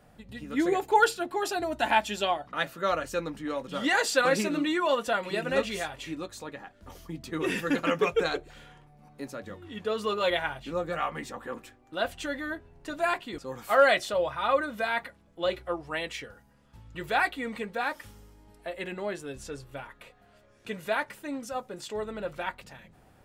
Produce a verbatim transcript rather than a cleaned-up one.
You, like of course, of course I know what the hatches are. I forgot, I send them to you all the time. Yes, and but I send them to you all the time. We have an looks, edgy hatch. He looks like a hatch. Oh, we do, I forgot about that. Inside joke. He does look like a hatch. You look at me, so cute. Left trigger to vacuum. Sort of. Alright, so how to vac like a rancher. Your vacuum can vac, it annoys that it says vac, can vac things up and store them in a vac tank.